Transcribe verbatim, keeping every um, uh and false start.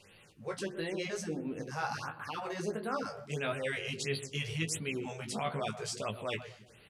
what your thing is and, and how, how it is at the time. You know, Harry, it just, it hits me when we talk about this stuff. Like,